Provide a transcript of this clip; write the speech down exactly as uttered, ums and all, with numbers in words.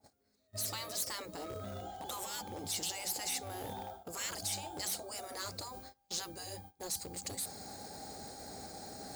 swoim występem udowodnić, że jesteśmy warci, zasługujemy na to, żeby nas publiczność